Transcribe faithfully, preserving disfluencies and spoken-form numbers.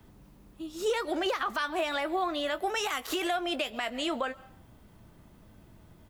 เฮียกูไม่อยากฟังเพลงอะไรพวกนี้แล้วกูไม่อยากคิดแล้วมีเด็กแบบนี้อยู่บน